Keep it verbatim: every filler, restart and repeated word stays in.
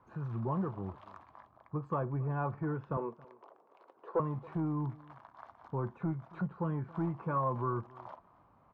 This is wonderful. Looks like we have here some twenty-two or two twenty-three caliber